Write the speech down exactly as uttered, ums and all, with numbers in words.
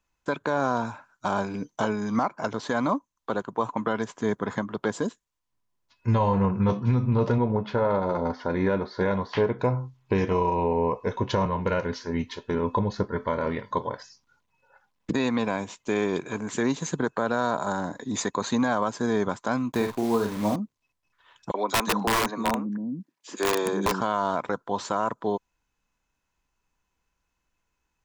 cerca al, al mar, al océano, para que puedas comprar este, por ejemplo, peces? No, no, no, no no tengo mucha salida al océano cerca, pero he escuchado nombrar el ceviche, pero ¿cómo se prepara bien? ¿Cómo es? Sí, mira, este, el ceviche se prepara ah, y se cocina a base de bastante jugo de limón, abundante jugo de limón, se deja reposar por